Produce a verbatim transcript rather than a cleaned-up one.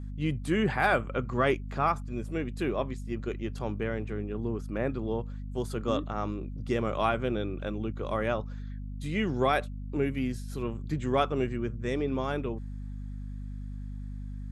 you do have a great cast in this movie too. Obviously, you've got your Tom Berenger and your Louis Mandylor. You've also got mm-hmm. um, Guillermo Ivan and, and Luca Oriel. Do you write movies sort of? Did you write the movie with them in mind, or